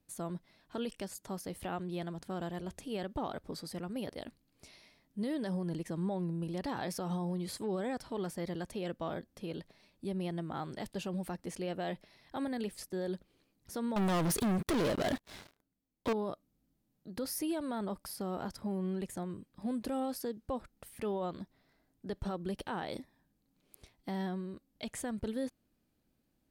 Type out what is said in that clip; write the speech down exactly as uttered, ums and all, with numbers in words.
som har lyckats ta sig fram genom att vara relaterbar på sociala medier. Nu när hon är liksom mångmiljardär så har hon ju svårare att hålla sig relaterbar till gemene man eftersom hon faktiskt lever ja, men en livsstil som många av oss inte lever. Och då ser man också att hon, liksom, hon drar sig bort från the public eye. Um, exempelvis